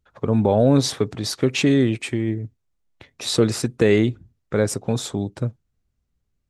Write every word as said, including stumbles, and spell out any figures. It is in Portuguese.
Foram bons, foi por isso que eu te, te, te solicitei para essa consulta.